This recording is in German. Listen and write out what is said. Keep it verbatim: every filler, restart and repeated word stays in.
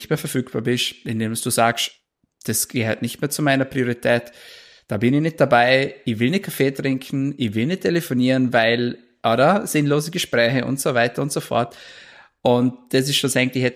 nicht mehr verfügbar bist, indem du sagst, das gehört nicht mehr zu meiner Priorität, da bin ich nicht dabei, ich will nicht Kaffee trinken, ich will nicht telefonieren, weil, oder, sinnlose Gespräche und so weiter und so fort. Und das ist schlussendlich